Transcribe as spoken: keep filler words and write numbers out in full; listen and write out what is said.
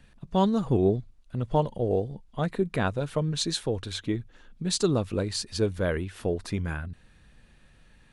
Upon the whole, and upon all I could gather from Missus Fortescue, Mister Lovelace is a very faulty man.